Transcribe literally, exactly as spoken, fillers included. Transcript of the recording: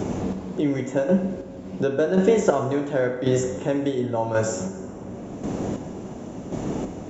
In return, the benefits of new therapies can be enormous.